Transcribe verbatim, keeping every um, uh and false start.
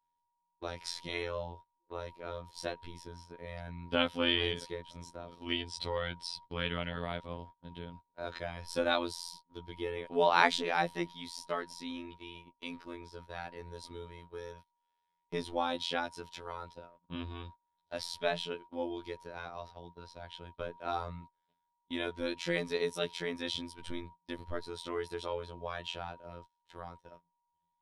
like scale, like of set pieces and definitely landscapes and stuff. Leans towards Blade Runner Arrival and Dune. Okay, so that was the beginning. Well, actually, I think you start seeing the inklings of that in this movie with his wide shots of Toronto. Mm-hmm. Especially, well, we'll get to that. I'll hold this actually, but um, you know, the transit. It's like transitions between different parts of the stories. There's always a wide shot of Toronto.